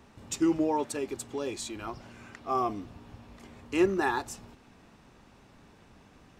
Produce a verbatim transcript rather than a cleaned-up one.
two more will take its place, you know. Um, in that,